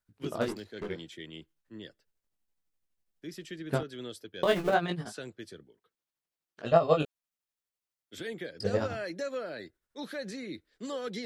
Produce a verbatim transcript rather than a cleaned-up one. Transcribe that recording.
Возрастных ограничений нет. тысяча девятьсот девяносто пятый. Санкт-Петербург. Женька, давай, давай, уходи, ноги